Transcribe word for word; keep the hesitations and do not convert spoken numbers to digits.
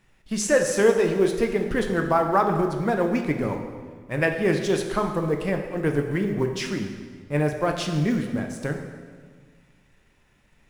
He said, sir, that he was taken prisoner by Robin Hood's men a week ago, and that he has just come from the camp under the greenwood tree, and has brought you news, master.